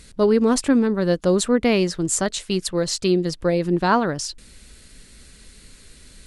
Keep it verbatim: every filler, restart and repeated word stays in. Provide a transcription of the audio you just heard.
But we must remember that those were days when such feats were esteemed as brave and valorous.